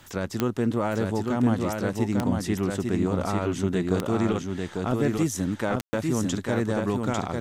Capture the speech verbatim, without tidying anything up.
magistraților pentru a revoca magistrații din Consiliul Superior al Judecătorilor, avertizând că ar putea fi o încercare de a bloca